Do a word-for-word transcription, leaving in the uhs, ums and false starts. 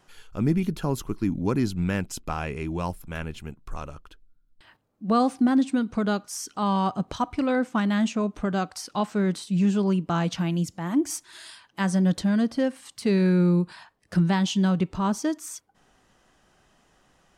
Uh, maybe you could tell us quickly what is meant by a wealth management product. Wealth management products are a popular financial product offered usually by Chinese banks as an alternative to conventional deposits.